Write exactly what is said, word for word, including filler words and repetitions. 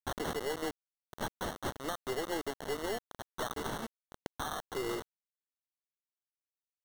Renault, Renault, Renault,